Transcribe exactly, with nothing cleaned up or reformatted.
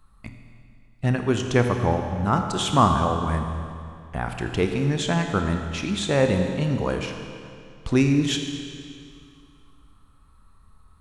And it was difficult not to smile when, after taking the sacrament, she said in English, "Please